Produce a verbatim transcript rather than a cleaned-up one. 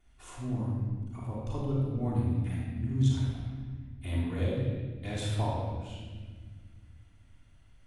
form of a public warning and news item and read as follows.